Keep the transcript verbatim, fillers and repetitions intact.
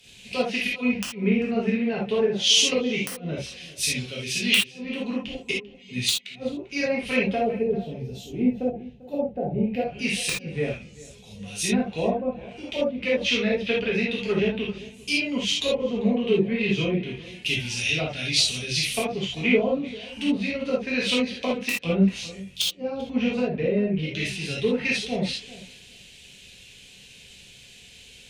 classificou em primeiro nas eliminatórias sul-americanas, sendo cabeça de chave do grupo E. Neste caso, irá enfrentar as seleções da Suíça, Costa Rica e Sérvia. Com base na Copa, o podcast Unesp apresenta o projeto Hinos Copa do Mundo dois mil e dezoito, que visa relatar histórias e fatos curiosos dos hinos das seleções participantes. Thiago José Berg, pesquisador responsável